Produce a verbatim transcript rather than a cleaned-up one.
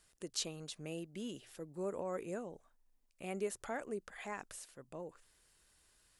The change may be for good or ill, and is partly perhaps for both.